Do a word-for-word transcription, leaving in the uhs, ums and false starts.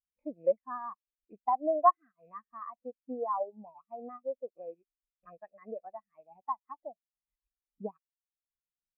ถึงเลยค่ะอีกแป๊บนึงก็หายนะคะอาทิตย์เดียวหมอให้มากที่สุดเลยหลังจากนั้นเดี๋ยวก็จะหายแล้วแต่ถ้าเกิดอยาก